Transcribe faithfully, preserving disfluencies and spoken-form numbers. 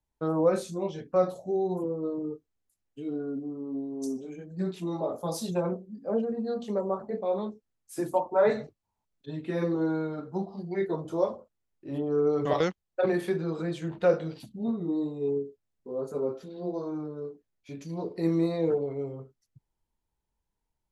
Euh, ouais, sinon, j'ai pas trop euh, de, de jeux vidéo qui m'ont marqué. Enfin, si, j'ai un, un jeu vidéo qui m'a marqué, pardon, c'est Fortnite. J'ai quand même euh, beaucoup joué comme toi. Et euh, par Ouais. contre, j'ai jamais fait de résultats de fou, mais voilà, ça va toujours. euh, j'ai toujours aimé. euh,